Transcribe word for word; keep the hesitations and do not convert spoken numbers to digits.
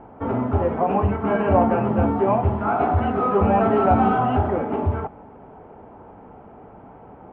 C'est vraiment une très belle organisation. Ici, vous demandez la musique.